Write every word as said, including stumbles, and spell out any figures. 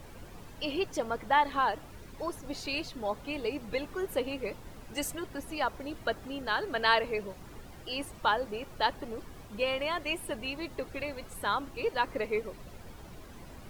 ਇਹ ਚਮਕਦਾਰ ਹਾਰ ਉਸ ਵਿਸ਼ੇਸ਼ ਮੌਕੇ ਲਈ ਬਿਲਕੁਲ ਸਹੀ ਹੈ ਜਿਸ ਨੂੰ ਤੁਸੀਂ ਆਪਣੀ ਪਤਨੀ ਨਾਲ ਮਨਾ ਰਹੇ ਹੋ। ਇਸ ਪਲ ਦੇ ਤੱਤ ਨੂੰ ਗਹਿਣਿਆਂ ਦੇ ਸਦੀਵੀ ਟੁਕੜੇ ਵਿੱਚ ਸਾਂਭ ਕੇ ਰੱਖ ਰਹੇ ਹੋ।